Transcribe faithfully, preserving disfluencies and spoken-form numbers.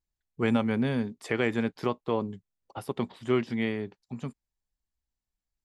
왜냐면은 제가 예전에 들었던 봤었던 구절 중에 엄청